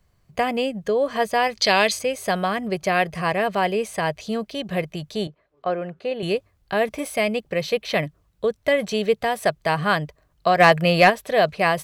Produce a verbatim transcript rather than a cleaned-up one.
दा ने दो हजार चार से समान विचारधारा वाले साथियों की भर्ती की और उनके लिए अर्धसैनिक प्रशिक्षण, उत्तरजीविता सप्ताहांत और आग्नेयास्त्र अभ्यास